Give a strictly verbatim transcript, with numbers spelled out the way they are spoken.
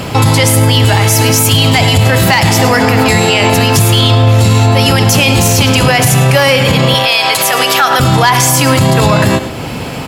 just leave us. We've seen that you perfect the work of your hands. We've seen that you intend to do us good in the end, and so we count them blessed to endure.